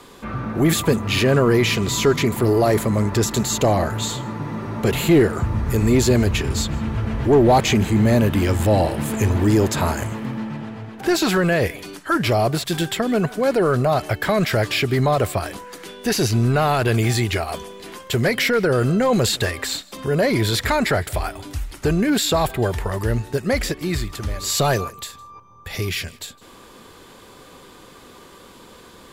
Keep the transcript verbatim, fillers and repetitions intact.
We've spent generations searching for life among distant stars. But here, in these images, we're watching humanity evolve in real time. This is Renee. Her job is to determine whether or not a contract should be modified. This is not an easy job. To make sure there are no mistakes, Renee uses Contract File, the new software program that makes it easy to manage. Silent, patient.